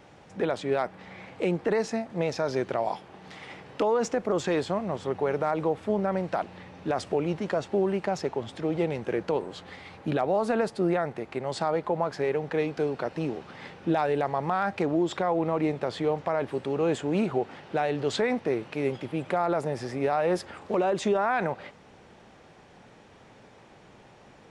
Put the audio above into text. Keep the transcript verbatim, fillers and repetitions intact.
de la ciudad en trece mesas de trabajo. Todo este proceso nos recuerda algo fundamental. Las políticas públicas se construyen entre todos y la voz del estudiante que no sabe cómo acceder a un crédito educativo, la de la mamá que busca una orientación para el futuro de su hijo, la del docente que identifica las necesidades o la del ciudadano